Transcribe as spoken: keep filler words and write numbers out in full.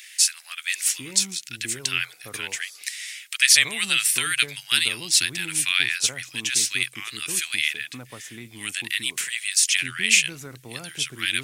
and a lot of influence. It was a different time in the country. But they say more than a third of millennials identify as religiously unaffiliated, more than any previous generation. Yeah, there's a write-up